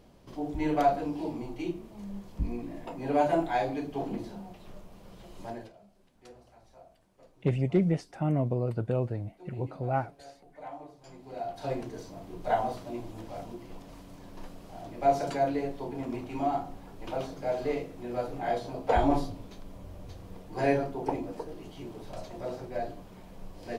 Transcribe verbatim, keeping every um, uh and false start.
उपनिर्वाचनको मिति निर्वाचन आयोगले तोक्नेछ भनेर व्यवस्था छ। If you dig this tunnel below the building, it will collapse. छैन त्यसमा परामर्श पनि हुनुपर्ने थियो। नेपाल सरकारले तोक्ने मितिमा नेपाल सरकारले निर्वाचन आयोगसँग परामर्श गरेर तोक्ने भनेर लेखिएको छ। नेपाल सरकारलाई